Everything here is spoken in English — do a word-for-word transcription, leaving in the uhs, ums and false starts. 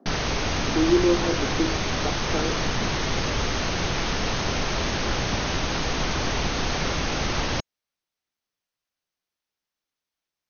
Do you know how to fix that tank?